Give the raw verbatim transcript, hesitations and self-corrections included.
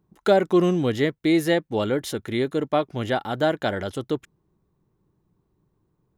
उपकार करून म्हजें पेझॅप वॉलट सक्रिय करपाक म्हज्या आधार कार्डाचो तपशील